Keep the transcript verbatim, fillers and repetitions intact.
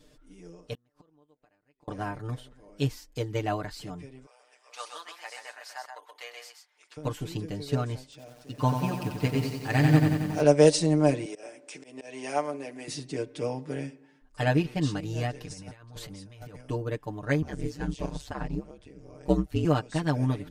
El mejor modo para recordarnos es el de la oración. Yo no dejaré de rezar por ustedes, por sus intenciones, y confío que ustedes harán lo mismo. A la Vergine María, que veneriamo nel mese di ottobre, a la Virgen María, que veneramos en el mes de octubre como Reina del Santo Rosario, confío a cada uno de ustedes